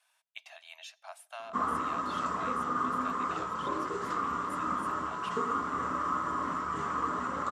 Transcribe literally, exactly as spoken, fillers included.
Italienische Pasta, asiatische Reis und skandinavische Soßen sind Anspruch.